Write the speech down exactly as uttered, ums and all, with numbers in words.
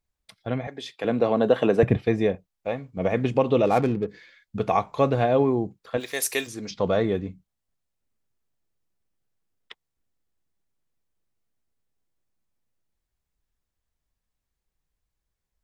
فانا ما بحبش الكلام ده، وانا داخل اذاكر فيزياء فاهم، ما بحبش برضو الالعاب اللي ب- بتعقدها قوي وبتخلي فيها سكيلز مش طبيعيه دي.